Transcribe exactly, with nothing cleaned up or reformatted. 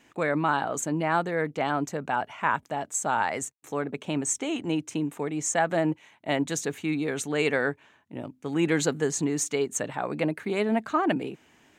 square miles, and now they're down to about half that size. Florida became a state in eighteen forty-seven, and just a few years later, you know, the leaders of this new state said, how are we going to create an economy?